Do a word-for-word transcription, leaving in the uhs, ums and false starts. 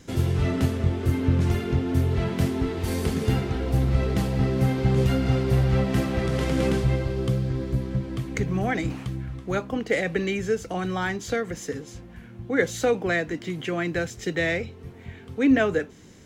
Good morning. Welcome to Ebenezer's Online Services. We are so glad that you joined us today. We know that